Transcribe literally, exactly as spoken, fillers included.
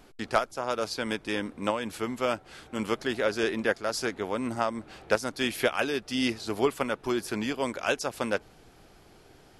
Die Tatsache, dass wir mit dem neuen Fünfer nun wirklich also in der Klasse gewonnen haben, das natürlich für alle, die sowohl von der Positionierung als auch von der